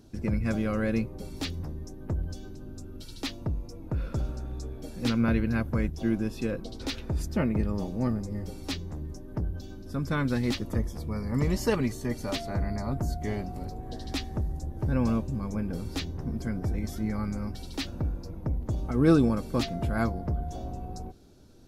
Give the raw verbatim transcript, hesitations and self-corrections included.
It's getting heavy already. And I'm not even halfway through this yet. It's starting to get a little warm in here. Sometimes I hate the Texas weather. I mean, it's seventy-six outside right now. It's good, but I don't want to open my windows. I'm gonna turn this A C on though. I really want to fucking travel.